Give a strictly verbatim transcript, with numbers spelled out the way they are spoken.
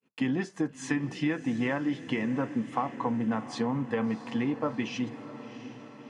Gelistet sind hier die jährlich geänderten Farbkombinationen der mit Kleber beschichteten